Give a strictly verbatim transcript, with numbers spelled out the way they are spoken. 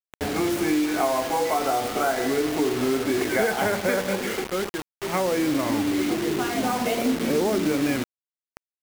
You see, our forefathers tried when food no day. Okay, how are you now? Fine. Hey, what's your name?